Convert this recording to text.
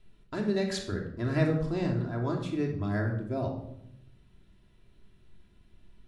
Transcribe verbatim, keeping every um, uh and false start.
I'm an expert, and I have a plan I want you to admire and develop.